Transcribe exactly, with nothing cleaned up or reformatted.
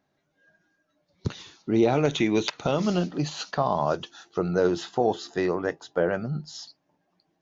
Reality was permanently scarred from those force field experiments.